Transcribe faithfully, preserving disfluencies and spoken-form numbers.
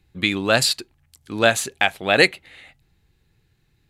be less less athletic,